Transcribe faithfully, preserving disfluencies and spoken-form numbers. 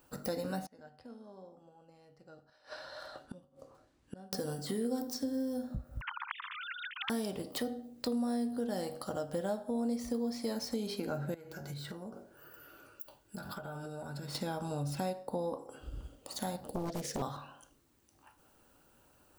っておりますが、今日もね、てか、もう、なんつうの、じゅうがつ入るちょっと前ぐらいからべらぼうに過ごしやすい日が増えたでしょ。だからもう私はもう最高、最高ですわ。